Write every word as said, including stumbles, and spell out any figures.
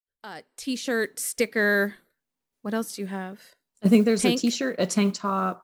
uh, t-shirt, sticker. What else do you have? I think there's tank. a t-shirt, a tank top,